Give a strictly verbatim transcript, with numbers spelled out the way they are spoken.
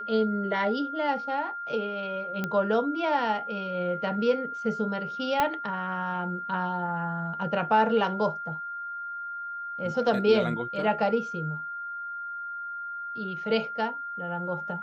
En la isla allá, eh, en Colombia, eh, también se sumergían a, a atrapar langosta. Eso Eh, La también langosta. era carísimo. Y fresca la langosta.